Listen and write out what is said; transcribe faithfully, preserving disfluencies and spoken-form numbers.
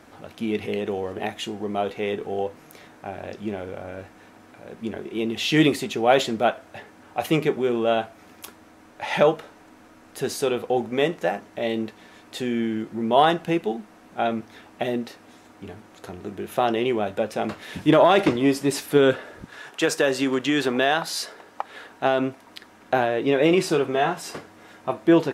a geared head or an actual remote head, or uh, you know, uh, uh, you know, in a shooting situation. But I think it will uh, help to sort of augment that and to remind people, um, and you know, it's kind of a little bit of fun anyway. But um, you know, I can use this for just as you would use a mouse. Um, uh, you know, any sort of mouse. I've built a